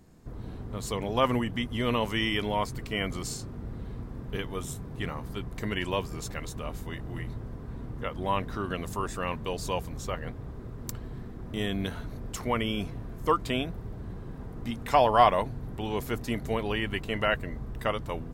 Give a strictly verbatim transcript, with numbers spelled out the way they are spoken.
So in eleven, we beat U N L V and lost to Kansas. It was, you know, the committee loves this kind of stuff. We we got Lon Kruger in the first round, Bill Self in the second. In twenty thirteen, beat Colorado, blew a fifteen-point lead. They came back and cut it to